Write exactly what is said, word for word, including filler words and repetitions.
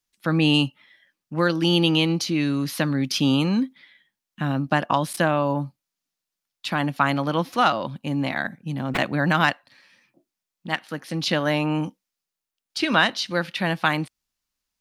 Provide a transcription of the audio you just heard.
for me, we're leaning into some routine, um, but also trying to find a little flow in there, you know, that we're not Netflix and chilling too much. We're trying to find